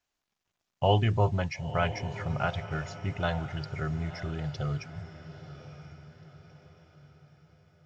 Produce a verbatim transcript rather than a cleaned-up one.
All the above-mentioned branches from Ataker speak languages that are mutually intelligible.